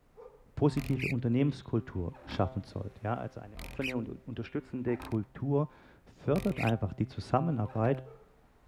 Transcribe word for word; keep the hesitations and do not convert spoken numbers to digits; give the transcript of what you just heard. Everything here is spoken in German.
positive Unternehmenskultur schaffen sollt. Ja? Also eine offene und unterstützende Kultur fördert einfach die Zusammenarbeit